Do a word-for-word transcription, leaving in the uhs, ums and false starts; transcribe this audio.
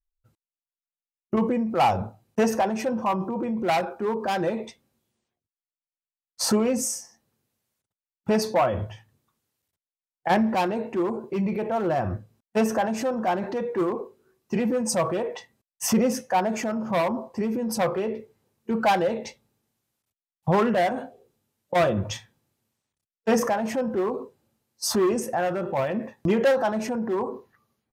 two pin plug. This connection from two pin plug to connect switch phase point and connect to indicator lamp. This connection connected to three pin socket. Series connection from three pin socket to connect holder point. This connection to switch another point. Neutral connection to